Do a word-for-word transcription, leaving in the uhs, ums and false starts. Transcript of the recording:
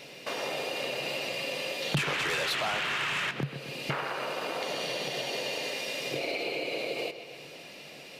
Short three, that's five.